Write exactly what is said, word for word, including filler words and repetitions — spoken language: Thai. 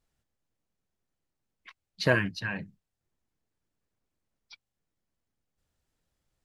ใช่ใช่